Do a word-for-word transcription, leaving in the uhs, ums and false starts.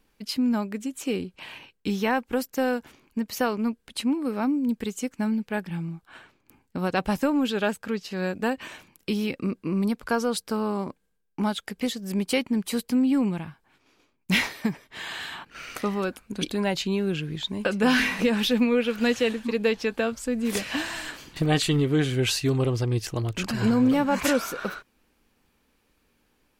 очень много детей. И я просто написала, ну, почему бы вам не прийти к нам на программу? Вот, а потом уже раскручивая, да, и мне показалось, что матушка пишет с замечательным чувством юмора. Вот. То, что иначе не выживешь, знаете? Да, я уже, мы уже в начале передачи это обсудили. Иначе не выживешь, с юмором заметила матушка. Ну, у меня вопрос.